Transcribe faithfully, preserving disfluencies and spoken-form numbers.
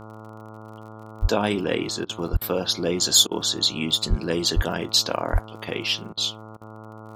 Dye lasers were the first laser sources used in laser guide star applications.